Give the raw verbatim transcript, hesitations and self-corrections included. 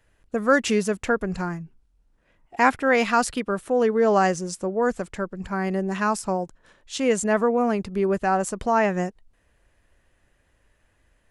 The virtues of turpentine. After a housekeeper fully realizes the worth of turpentine in the household, she is never willing to be without a supply of it.